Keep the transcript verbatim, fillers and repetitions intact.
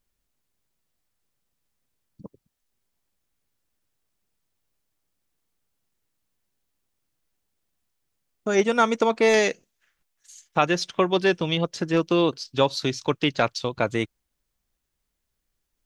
তো এই জন্য আমি তোমাকে সাজেস্ট করবো যে তুমি হচ্ছে যেহেতু জব সুইচ করতেই চাচ্ছ, কাজে